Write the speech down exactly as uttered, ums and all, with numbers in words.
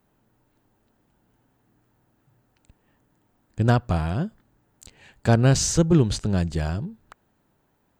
Kenapa? Karena sebelum setengah jam,